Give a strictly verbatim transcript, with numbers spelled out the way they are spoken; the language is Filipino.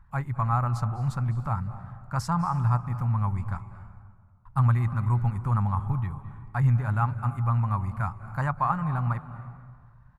ay ipangaral sa buong sanlibutan kasama ang lahat nitong mga wika. Ang maliit na grupong ito ng mga Hudyo ay hindi alam ang ibang mga wika, kaya paano nilang may